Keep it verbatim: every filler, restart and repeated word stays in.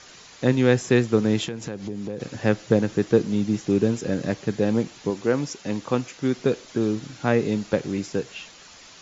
N U S says donations have been have benefited needy students and academic programs and contributed to high impact research.